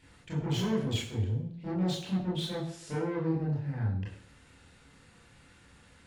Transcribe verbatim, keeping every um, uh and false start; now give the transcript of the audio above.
To preserve his freedom, he must keep himself thoroughly in hand.